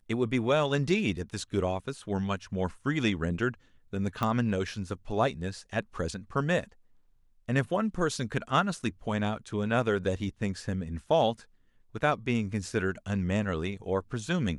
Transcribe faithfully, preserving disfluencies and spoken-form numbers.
It would be well indeed if this good office were much more freely rendered than the common notions of politeness at present permit. And if one person could honestly point out to another that he thinks him in fault, without being considered unmannerly or presuming.